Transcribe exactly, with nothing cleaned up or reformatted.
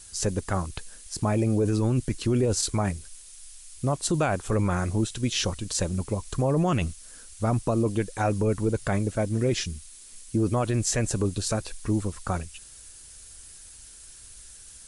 said the Count, smiling with his own peculiar smile. "Not so bad for a man who's to be shot at seven o'clock tomorrow morning." Vampa looked at Albert with a kind of admiration. He was not insensible to such proof of courage.